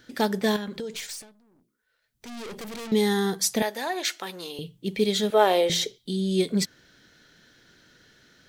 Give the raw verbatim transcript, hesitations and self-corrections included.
Когда дочь в саду, ты это время страдаешь по ней и переживаешь, и не